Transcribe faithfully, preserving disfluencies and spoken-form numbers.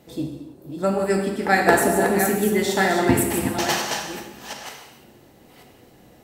Aqui. Vamos ver o que, que vai dar, se eu vou conseguir deixar ela mais pequena.